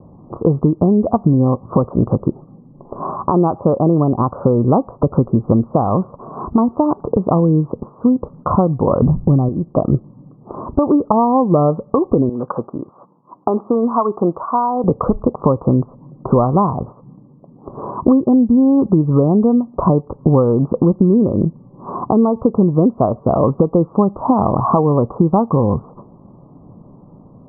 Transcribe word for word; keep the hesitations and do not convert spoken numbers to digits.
is the end of meal fortune cookie. I'm not sure anyone actually likes the cookies themselves. My thought is always sweet cardboard when I eat them. But we all love opening the cookies and seeing how we can tie the cryptic fortunes to our lives. We imbue these random typed words with meaning and like to convince ourselves that they foretell how we'll achieve our goals.